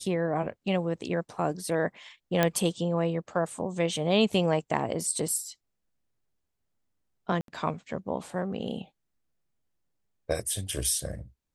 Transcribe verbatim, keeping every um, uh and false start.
hear, you know, with earplugs or, you know, taking away your peripheral vision, anything like that is just uncomfortable for me. That's interesting.